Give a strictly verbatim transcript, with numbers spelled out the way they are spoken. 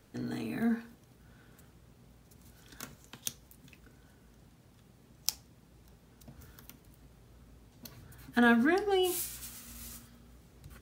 in there. And I really